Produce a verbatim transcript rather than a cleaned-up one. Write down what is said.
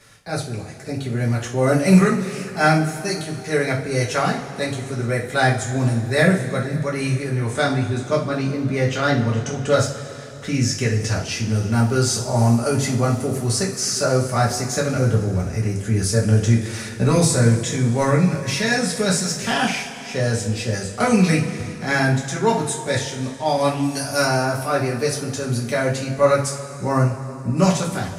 As we like. Thank you very much, Warren. Ingram, um, thank you for clearing up B H I. Thank you for the red flags warning there. If you've got anybody in your family who's got money in B H I and you want to talk to us, please get in touch. You know the numbers on oh two one four four six oh five six seven oh one one eight eight three oh seven oh two. And also to Warren, shares versus cash, shares and shares only. And to Robert's question on uh, five-year investment terms and guaranteed products, Warren, not a fan.